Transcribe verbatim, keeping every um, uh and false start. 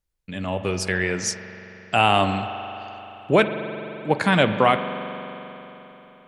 in all those areas. Um, what what kind of brought